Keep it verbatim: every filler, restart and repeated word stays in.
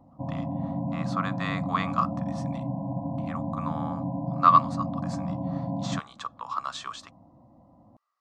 で、えー、それでご縁があってですね、ヘロクの長野さんとですね、一緒にちょっと話をして